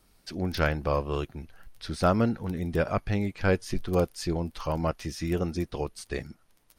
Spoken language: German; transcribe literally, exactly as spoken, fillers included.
unscheinbar wirken, zusammen und in der Abhängigkeitssituation traumatisieren sie trotzdem.